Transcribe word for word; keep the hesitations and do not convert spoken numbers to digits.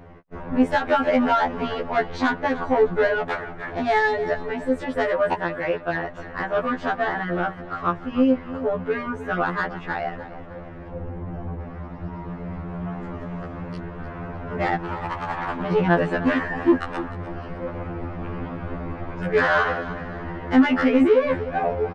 We stopped off and got the horchata cold brew, and my sister said it wasn't that great, but I love horchata and I love coffee cold brew, so I had to try it. Okay, I'm gonna take another sip. Am I crazy?